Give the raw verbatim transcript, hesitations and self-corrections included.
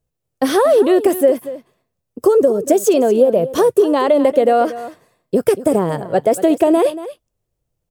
はい、ルーカス。今度ジェシーの家でパーティーがあるんだけど、よかったら私と行かない？